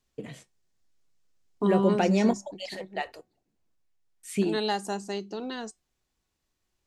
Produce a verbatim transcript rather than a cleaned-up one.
Lo Oh, sí se acompañamos con escucha. queso en plato. Sí. Bueno, las aceitunas